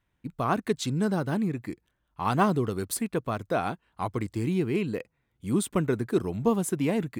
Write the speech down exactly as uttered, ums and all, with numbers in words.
பார்க்க சின்னதா தான் இருக்கு, ஆனா அதோட வெப்சைட்ட பார்த்தா அப்படி தெரியவே இல்ல. யூஸ் பண்றதுக்கு ரொம்ப வசதியா இருக்கு.